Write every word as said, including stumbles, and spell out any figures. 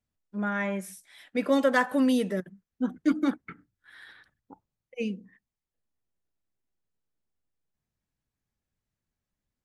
Mas me conta da comida. Sim.